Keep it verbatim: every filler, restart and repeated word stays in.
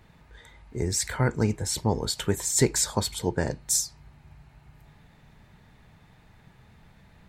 It is currently the smallest with six hospital beds.